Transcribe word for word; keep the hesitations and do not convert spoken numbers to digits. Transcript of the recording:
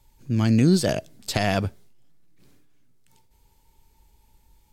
my news tab.